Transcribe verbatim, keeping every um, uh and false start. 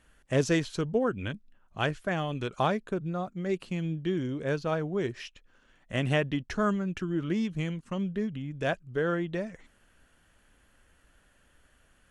As a subordinate, I found that I could not make him do as I wished, and had determined to relieve him from duty that very day.